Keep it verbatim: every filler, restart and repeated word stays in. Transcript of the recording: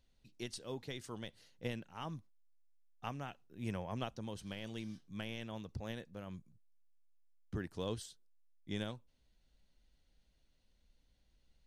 it's okay for me. And I'm, I'm not, you know, I'm not the most manly man on the planet, but I'm pretty close, you know?